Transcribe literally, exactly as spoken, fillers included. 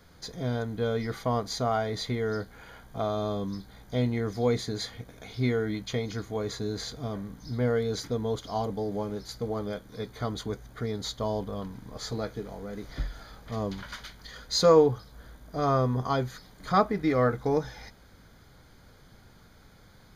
and uh, your font size here, um, and your voices here. You change your voices. um, Mary is the most audible one. It's the one that it comes with pre-installed, um, selected already. Um, so um, I've copied the article